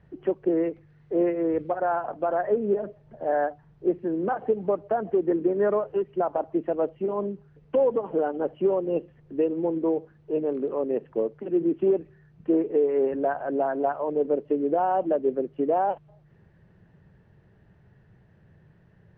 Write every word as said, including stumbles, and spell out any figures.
Dicho que eh, para, para ellas eh, es más importante del dinero es la participación de todas las naciones del mundo en el UNESCO. Quiere decir que eh, la, la, la universalidad, la diversidad,